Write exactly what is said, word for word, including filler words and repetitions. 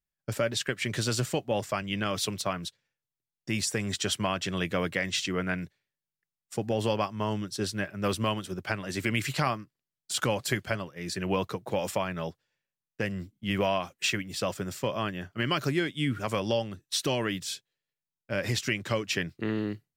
a fair description? Because as a football fan, you know sometimes these things just marginally go against you, and then football's all about moments, isn't it? And those moments with the penalties. If I mean, if you can't score two penalties in a World Cup quarter final, then you are shooting yourself in the foot, aren't you? I mean, Michael, you you have a long, storied uh, history in coaching. Mm.